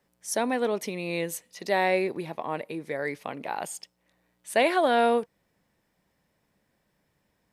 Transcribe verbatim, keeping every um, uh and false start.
So my little teenies, today we have on a very fun guest. Say hello